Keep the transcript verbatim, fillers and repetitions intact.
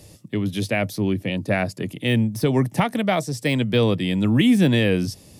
It was just absolutely fantastic. And so we're talking about sustainability, and the reason is